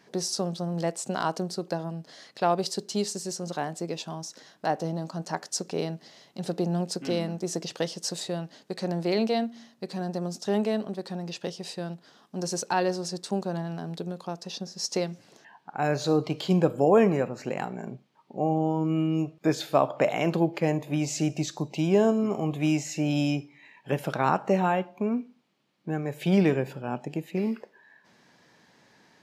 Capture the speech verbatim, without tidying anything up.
bis zu unserem letzten Atemzug. Daran glaube ich zutiefst, es ist unsere einzige Chance, weiterhin in Kontakt zu gehen, in Verbindung zu gehen, mhm. diese Gespräche zu führen. Wir können wählen gehen, wir können demonstrieren gehen und wir können Gespräche führen. Und das ist alles, was wir tun können in einem demokratischen System. Also die Kinder wollen ja was lernen. Und das war auch beeindruckend, wie sie diskutieren und wie sie Referate halten. Wir haben ja viele Referate gefilmt.